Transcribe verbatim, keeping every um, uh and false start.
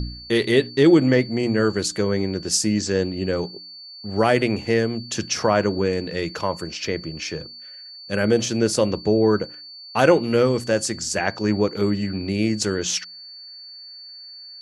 it, it, it would make me nervous going into the season, you know, riding him to try to win a conference championship. And I mentioned this on the board. I don't know if that's exactly what O U needs or is